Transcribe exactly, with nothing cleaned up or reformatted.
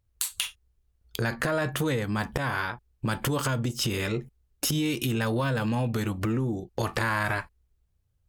Lakalatwer matar matwoke abicel tye i lawala ma obedo blue otara.